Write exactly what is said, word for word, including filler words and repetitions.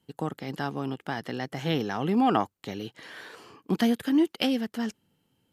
ja korkeintaan voinut päätellä, että heillä oli monokkeli, mutta jotka nyt eivät välttämättä